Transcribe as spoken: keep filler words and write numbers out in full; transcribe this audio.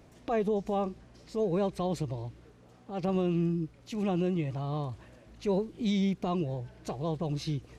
拜托方说我要找什么，啊，他们救难人员啊，就一一帮我找到东西。